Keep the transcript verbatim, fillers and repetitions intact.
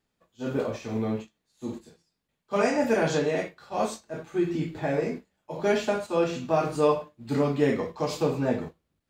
żeby osiągnąć sukces. Kolejne wyrażenie cost a pretty penny określa coś bardzo drogiego, kosztownego.